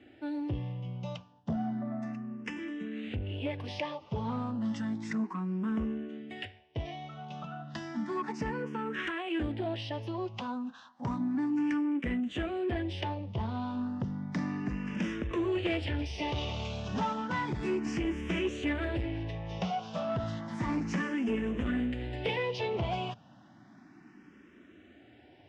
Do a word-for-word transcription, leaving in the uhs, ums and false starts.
夜多少我们追逐光芒，不怕前方还有多少阻挡，我们勇敢就能闯荡。午夜长啸，我们一起飞翔，在这夜晚变成美。